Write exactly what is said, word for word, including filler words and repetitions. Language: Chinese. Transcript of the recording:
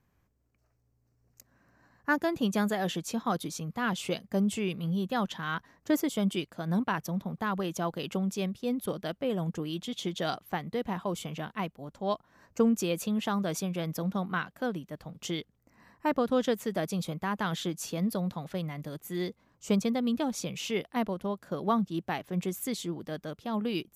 阿根廷将在二十七号举行大选，根据民意调查，这次选举可能把总统大位交给中间偏左的贝隆主义支持者反对派候选人艾伯托，终结亲商的现任总统马克里的统治。艾伯托这次的竞选搭档是前总统费南德兹。选前的民调显示，艾伯托渴望以 百分之四十五 的得票率